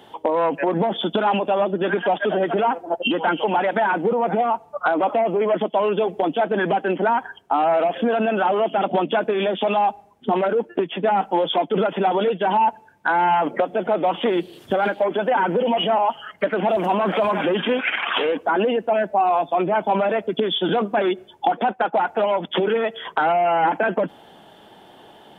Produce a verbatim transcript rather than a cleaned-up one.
पूर्व सूचना मुताबक जो प्रस्तुत होता मारे आगुरी गत दुई वर्ष तलू जो पंचायत निर्वाचन था रश्मि रंजन राउत तार पंचायत इलेक्शन समय किछिटा शत्रुता थिला बोली जहाँ प्रत्यक्षदर्शी से कहते आगुरी केत थर धमक चमक देती काली जो संध्या समय किसी सुजोग पाई हठात आक्रमण छुरी आटाक